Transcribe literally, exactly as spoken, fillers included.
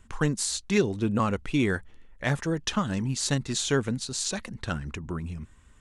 prince still did not appear. After a time he sent his servants a second time to bring him.